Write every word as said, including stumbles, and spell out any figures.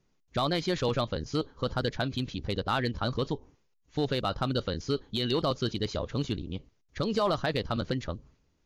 找那些手上粉丝和他的产品匹配的达人谈合作，付费把他们的粉丝引流到自己的小程序里面，成交了还给他们分成。